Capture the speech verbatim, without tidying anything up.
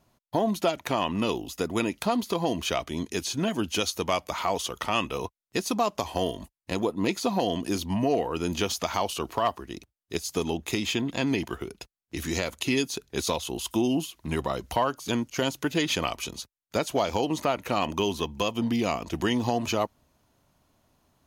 Homes dot com knows that when it comes to home shopping, it's never just about the house or condo. It's about the home. And what makes a home is more than just the house or property. It's the location and neighborhood. If you have kids, it's also schools, nearby parks, and transportation options. That's why Homes dot com goes above and beyond to bring home shoppers